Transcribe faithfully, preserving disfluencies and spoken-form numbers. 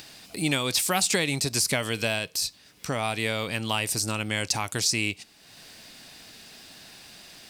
You know, it's frustrating to discover that pro audio and life is not a meritocracy.